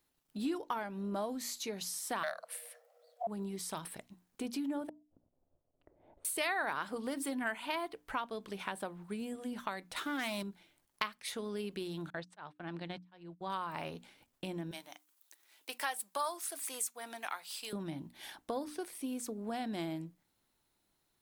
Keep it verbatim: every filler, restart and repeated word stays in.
You are most yourself when you soften. Did you know that? Sarah, who lives in her head, probably has a really hard time actually being herself. And I'm going to tell you why in a minute. Because both of these women are human. Both of these women